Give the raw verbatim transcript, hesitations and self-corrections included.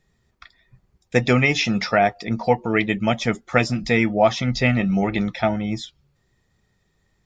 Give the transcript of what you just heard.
The donation tract incorporated much of present-day Washington and Morgan counties.